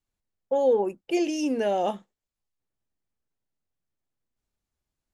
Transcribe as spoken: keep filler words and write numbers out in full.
Uy, qué lindo.